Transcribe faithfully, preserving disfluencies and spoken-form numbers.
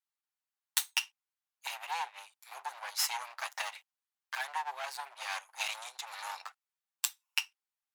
Ebiro ebi n'obu niba nibiseera omu katare kandi obu waaza omu byaro eri nyingi munonga.